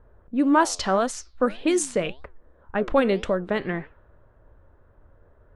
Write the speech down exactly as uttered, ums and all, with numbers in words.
You must tell us, for his sake. I pointed toward Ventnor.